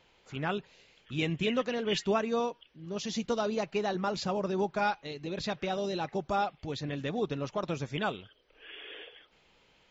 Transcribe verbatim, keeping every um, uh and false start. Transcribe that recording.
final. Y entiendo que en el vestuario, no sé si todavía queda el mal sabor de boca eh, de verse apeado de la Copa pues en el debut, en los cuartos de final.